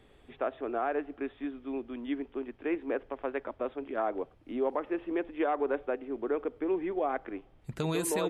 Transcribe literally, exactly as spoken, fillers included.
estacionárias e preciso do, do nível em torno de três metros para fazer a captação de água. E o abastecimento de água da cidade de Rio Branco é pelo Rio Acre. Então, então esse nós, é